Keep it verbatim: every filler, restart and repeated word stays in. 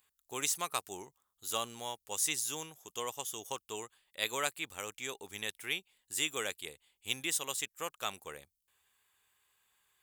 কৰিশ্মা কাপুৰ জন্ম পঁচিশ জুন সোতৰশ চৌসত্তৰ এগৰাকী ভাৰতীয় অভিনেত্ৰী যিগৰাকীয়ে হিন্দী চলচ্চিত্ৰত কাম কৰে।